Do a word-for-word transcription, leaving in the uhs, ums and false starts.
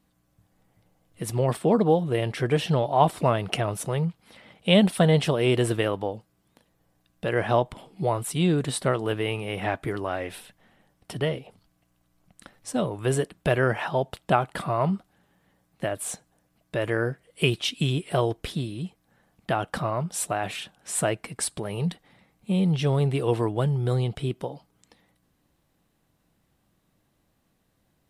It's more affordable than traditional offline counseling, and financial aid is available. BetterHelp wants you to start living a happier life today. So visit better help dot com. That's better, H E L P dot com slash psych explained, and join the over one million people